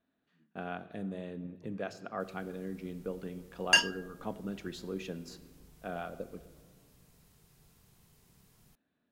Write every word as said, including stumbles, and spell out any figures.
uh, and then invest in our time and energy in building collaborative or complementary solutions uh, that would